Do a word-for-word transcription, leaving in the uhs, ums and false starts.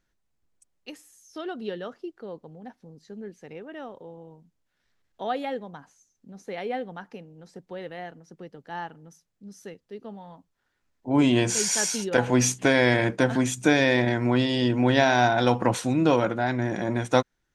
¿Es solo biológico, como una función del cerebro, o, o hay algo más? No sé, hay algo más que no se puede ver, no se puede tocar, no, s- no sé, estoy como Uy, es, te pensativa. fuiste, te fuiste muy, muy a lo profundo, ¿verdad? En, en esta.